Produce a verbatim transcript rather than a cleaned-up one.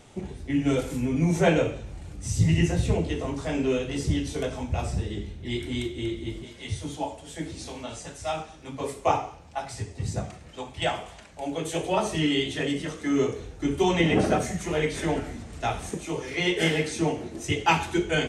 une, une nouvelle civilisation qui est en train d'essayer de, de se mettre en place. Et, et, et, et, et, et ce soir, tous ceux qui sont dans cette salle ne peuvent pas accepter ça. Donc Pierre, on compte sur toi. J'allais dire que, que ton élection, ta future élection, ta future réélection, c'est acte un.